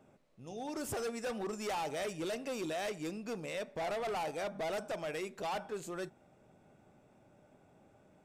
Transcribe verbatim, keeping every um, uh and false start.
நூறு சதவீதம் உறுதியாக இலங்கையில எங்குமே பரவலாக பலத்த மழை, காற்று சுழற்சி